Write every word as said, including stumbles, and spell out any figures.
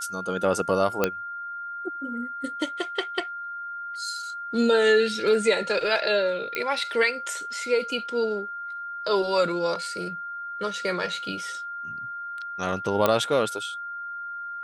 senão também estava sempre a dar flame. Mas, mas yeah, então, uh, eu acho que ranked cheguei tipo a ouro ou assim. Não cheguei mais que isso. Não eram-te a levar às costas.